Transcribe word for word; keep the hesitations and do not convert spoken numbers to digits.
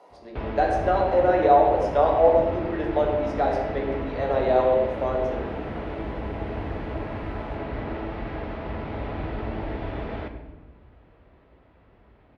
That's not N I L, that's not all the lucrative money these guys can make with the N I L and the funds. And